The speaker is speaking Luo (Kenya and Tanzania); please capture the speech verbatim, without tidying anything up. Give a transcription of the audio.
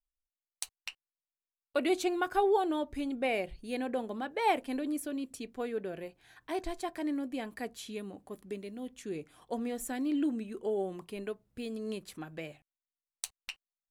Odiochieng' ma kawuono piny ber, yien odongo maber kendo nyiso ni tipo yudore. Aeto achako aneno dhiang' ka chiemo, koth bende nochwe, omiyo sani lum oom kendo piny ng'ich maber.